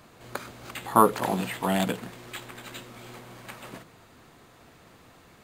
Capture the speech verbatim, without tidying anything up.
perk on this rabbit.